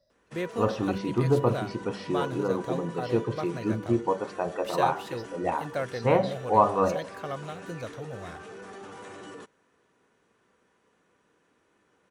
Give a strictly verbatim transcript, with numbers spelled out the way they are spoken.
La Beफोर sol·licitud de आर्टिफेक्ट्सफोरा participació मान i la होजाथाव documentació आरो que s'adjunti बाख्नायजाथाव। pot estar en फिसा català, फिसौ castellà, entertainment francès o महरै anglès. Site खालामना दोनजाथाव नङा।